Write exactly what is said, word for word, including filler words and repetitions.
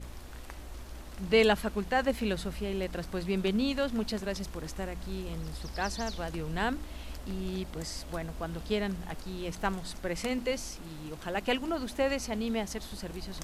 de la Facultad de Filosofía y Letras. Pues bienvenidos, muchas gracias por estar aquí en su casa, Radio UNAM, y pues bueno, cuando quieran aquí estamos presentes y ojalá que alguno de ustedes se anime a hacer su servicio social.